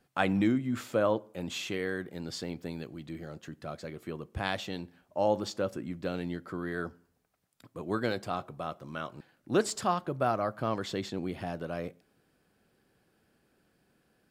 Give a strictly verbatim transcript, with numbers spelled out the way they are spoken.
I knew you felt and shared in the same thing that we do here on Truth Talks. I could feel the passion, all the stuff that you've done in your career. But we're going to talk about the mountain. Let's talk about our conversation that we had that I